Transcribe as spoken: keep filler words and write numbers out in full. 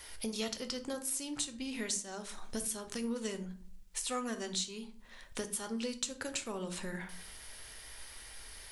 And yet it did not seem to be herself, but something within, stronger than she, that suddenly took control of her.